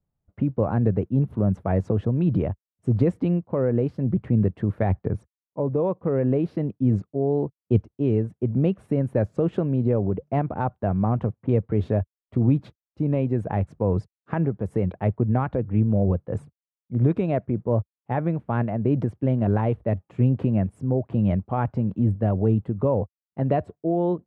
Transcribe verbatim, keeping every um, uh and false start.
people under the influence via social media, suggesting correlation between the two factors. Although a correlation is all it is, it makes sense that social media would amp up the amount of peer pressure to which teenagers are exposed. one hundred percent. I could not agree more with this. You're looking at people having fun and they're displaying a life that drinking and smoking and partying is the way to go. And that's all